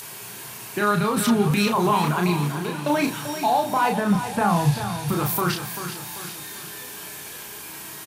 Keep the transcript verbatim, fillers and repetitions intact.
There are those who will be alone. I mean, literally all by themselves for the first